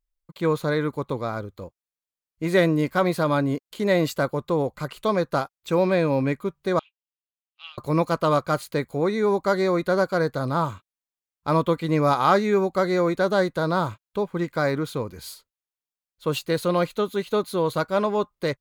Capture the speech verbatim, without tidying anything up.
起用されることがあると、以前に神様に記念したことを書き留めた帳面をめくっては、この方はかつてこういうおかげをいただかれたな、あの時にはああいうおかげをいただいたなと振り返るそうです。そしてその一つ一つを遡って